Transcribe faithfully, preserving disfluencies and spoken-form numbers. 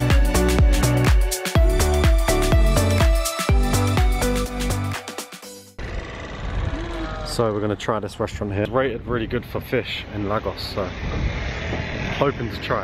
So we're going to try this restaurant here. It's rated really good for fish in Lagos, so hoping to try it.